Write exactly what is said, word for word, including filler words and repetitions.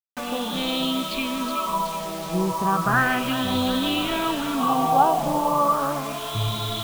corrente de trabalho, união e mutuo amor.